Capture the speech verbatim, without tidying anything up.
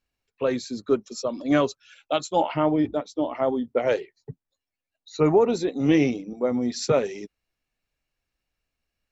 place is good for something else. That's not how we, that's not how we behave. So what does it mean when we say